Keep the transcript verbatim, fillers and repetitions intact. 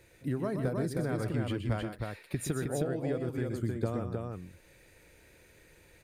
You're right, You're that right, is going to have a huge impact, impact considering, considering all the other things, things we've done. done.